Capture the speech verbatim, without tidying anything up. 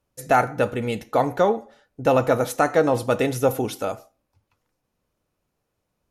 d'arc deprimit còncau de la que destaquen els batents de fusta.